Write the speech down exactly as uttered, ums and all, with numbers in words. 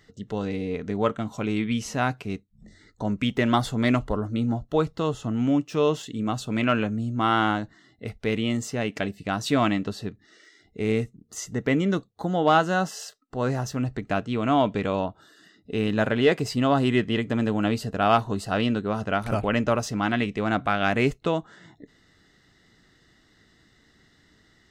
tipo de, de Work and Holiday Visa que compiten más o menos por los mismos puestos, son muchos y más o menos la misma experiencia y calificación. Entonces, eh, dependiendo cómo vayas, podés hacer una expectativa o no, pero eh, la realidad es que si no vas a ir directamente con una visa de trabajo y sabiendo que vas a trabajar claro. cuarenta horas semanales y que te van a pagar esto,